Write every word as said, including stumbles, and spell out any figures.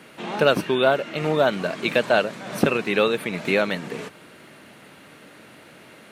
Tras jugar en Uganda y Catar, se retiró definitivamente.